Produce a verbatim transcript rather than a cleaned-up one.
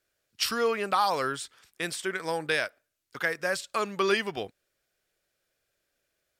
trillion dollars in student loan debt. Okay, that's unbelievable.